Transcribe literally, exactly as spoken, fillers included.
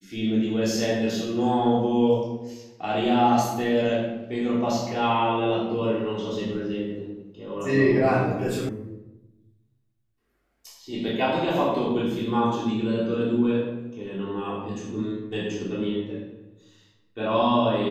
film di Wes Anderson nuovo, Ari Aster, Pedro Pascal, l'attore, non so se è presente, che ora Sì, grande, mi piace molto. Sì, peccato che ha fatto quel filmaccio di Gladiatore due che non mi è piaciuto, non mi è piaciuto per niente. Però è